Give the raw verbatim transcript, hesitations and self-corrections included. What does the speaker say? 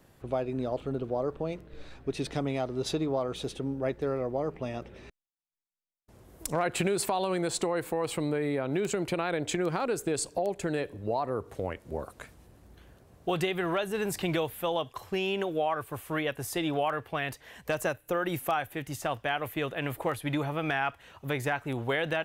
providing the alternative water point, which is coming out of the city water system right there at our water plant. All right, Chanu following this story for us from the uh, newsroom tonight. And Chanu, how does this alternate water point work? Well, David, residents can go fill up clean water for free at the city water plant. That's at thirty-five fifty South Battlefield. And of course, we do have a map of exactly where that